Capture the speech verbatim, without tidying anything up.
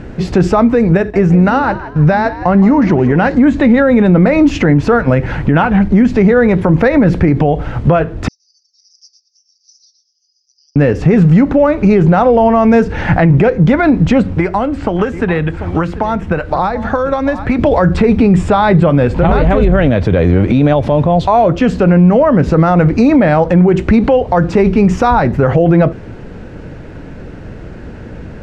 to something that is not that unusual. You're not used to hearing it in the mainstream, certainly. You're not used to hearing it from famous people, but this. His viewpoint, he is not alone on this, and given just the unsolicited, the unsolicited response that I've heard on this, people are taking sides on this. How, not how are you hearing that today? Do you have email, phone calls? Oh, just an enormous amount of email in which people are taking sides. They're holding up